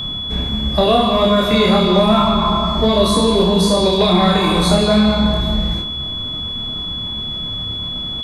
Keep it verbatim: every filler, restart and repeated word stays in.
رغب فيها الله ورسوله صلى الله عليه وسلم